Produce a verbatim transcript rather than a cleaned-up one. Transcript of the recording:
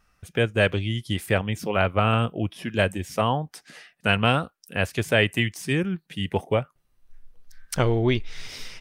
espèce d'abri qui est fermé sur l'avant au-dessus de la descente. Finalement, est-ce que ça a été utile? Puis pourquoi? Ah oui.